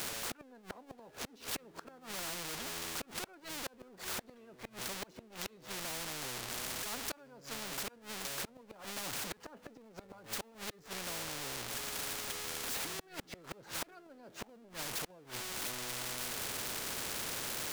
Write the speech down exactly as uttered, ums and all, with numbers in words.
그러면 나무가 공식대로 크라는 건 아니거든. 그럼 떨어지는 자리는 사실은 이렇게 더 멋있는 예술이 나오는 거예요. 안 떨어졌으면 그런 제목이 안 나오는데 떨어지면서 막 좋은 예술이 나오는 거예요. 생명체, 그 살았느냐 죽었느냐 그